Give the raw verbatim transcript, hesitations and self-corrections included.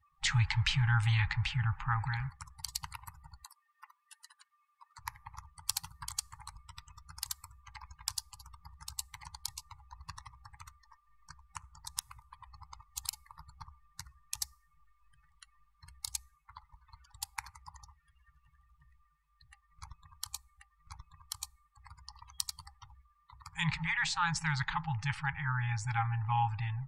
to a computer via computer program. In computer science, there's a couple different areas that I'm involved in.